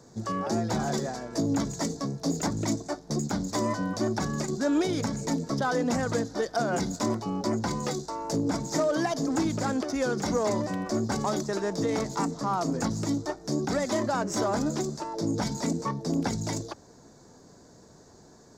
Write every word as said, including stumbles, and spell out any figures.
The meek shall inherit the earth. So let wheat and tears grow until the day of harvest. Reggae Godson.